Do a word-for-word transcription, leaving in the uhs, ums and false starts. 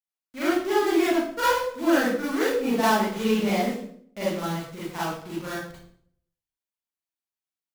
You're still to hear the first word from Ruthie about it, Jabez, admonished his housekeeper.